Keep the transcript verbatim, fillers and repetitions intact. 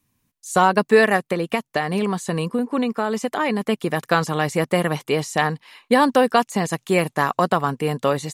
Saaga pyöräytteli kättään ilmassa niin kuin kuninkaalliset aina tekivät kansalaisia tervehtiessään ja antoi katseensa kiertää Otavantien toisesta